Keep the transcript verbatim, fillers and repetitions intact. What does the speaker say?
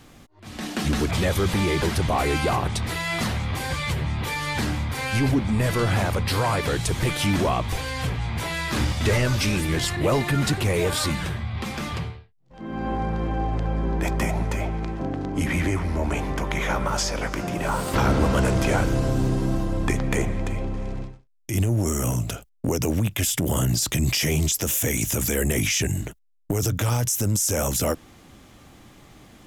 You would never be able to buy a yacht. You would never have a driver to pick you up. Damn genius, welcome to K F C. Detente y vive un momento que jamás se repetirá. Agua Manantial. Detente. In a world where the weakest ones can change the faith of their nation, where the gods themselves are